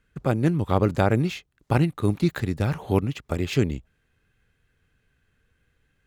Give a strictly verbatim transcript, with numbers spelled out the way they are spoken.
پننین مقابلہٕ دارن نش پنٕنۍ قیمتی خریدار ہورنٕچ پریشانی۔